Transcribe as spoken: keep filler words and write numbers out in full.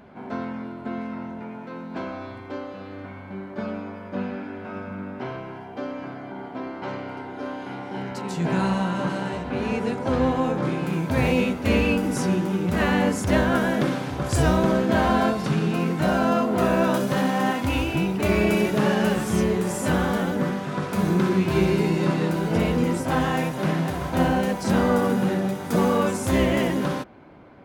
To God be the glory, great things he has done. So loved he the world that he gave us his Son, who yielded his life and atonement for sin.